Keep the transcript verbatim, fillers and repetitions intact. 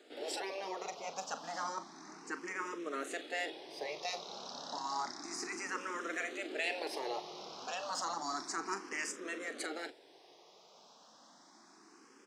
दूसरा हमने ऑर्डर किया था चपले कबाब, चपले कबाब मुनासिब थे, सही थे। और तीसरी चीज़ हमने ऑर्डर करी थी ब्रेन मसाला, ब्रेन मसाला बहुत अच्छा था, टेस्ट में भी अच्छा था,